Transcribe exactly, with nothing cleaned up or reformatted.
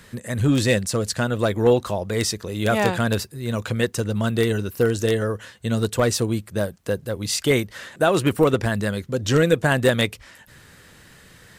and who's in. So it's kind of like roll call, basically. You have yeah. to kind of, you know, commit to the Monday or the Thursday or, you know, the twice a week that, that, that we skate. That was before the pandemic. But during the pandemic,